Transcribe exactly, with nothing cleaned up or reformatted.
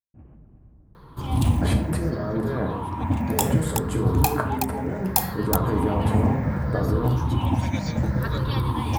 쉽게는 아닌데 어쩔 수 없지 뭐. 이제 아까 얘기한 것처럼 나도